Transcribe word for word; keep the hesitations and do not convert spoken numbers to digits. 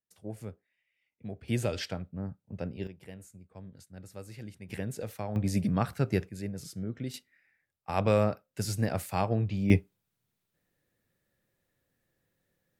Katastrophe im O P-Saal stand, ne, und an ihre Grenzen gekommen ist. Ne. Das war sicherlich eine Grenzerfahrung, die sie gemacht hat. Die hat gesehen, das ist möglich. Aber das ist eine Erfahrung, die